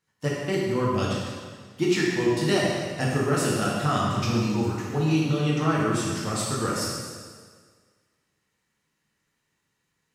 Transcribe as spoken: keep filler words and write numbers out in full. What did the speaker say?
that fit your budget. Get your quote today at Progressive dot com to join the over twenty-eight million drivers who trust Progressive.